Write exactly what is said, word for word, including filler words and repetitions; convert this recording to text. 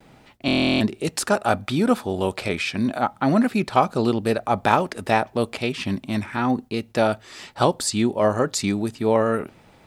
and it's got a beautiful location. Uh, I wonder if you talk a little bit about that location and how it uh, helps you or hurts you with your